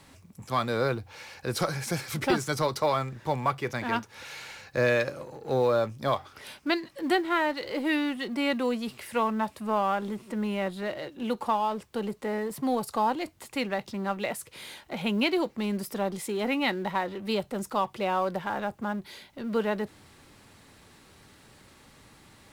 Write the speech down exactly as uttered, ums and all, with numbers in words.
ta en öl. Eller ta, för pilsner, ta, ta en pommack helt enkelt. Ja. Eh, och, ja. Men den här, hur det då gick från att vara lite mer lokalt och lite småskaligt tillverkning av läsk, hänger det ihop med industrialiseringen, det här vetenskapliga och det här att man började